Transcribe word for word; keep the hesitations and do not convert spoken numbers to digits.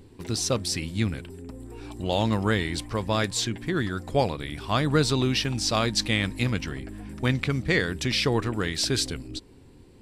of the subsea unit. Long arrays provide superior quality, high-resolution side-scan imagery when compared to short array systems.